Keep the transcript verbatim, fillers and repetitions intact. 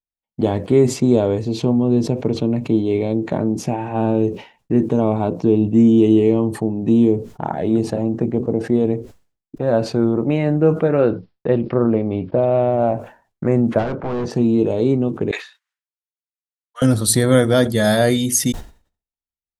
Ya que sí, a veces somos de esas personas que llegan cansadas de, de trabajar todo el día, llegan fundidos. Hay esa gente que prefiere quedarse durmiendo, pero el problemita mental puede seguir ahí, ¿no crees? Bueno, eso sí es verdad, ya ahí sí.